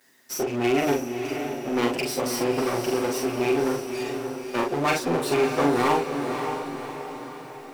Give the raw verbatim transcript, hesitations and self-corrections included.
Firmeza, um metro e sessenta na altura da firmeza, por mais que não seja tão alto,